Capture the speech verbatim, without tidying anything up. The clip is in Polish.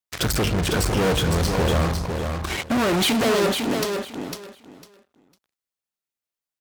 Czy chcesz mieć eskorę, czy nie eskorę? No, mi się wydaje, mi się wydaje.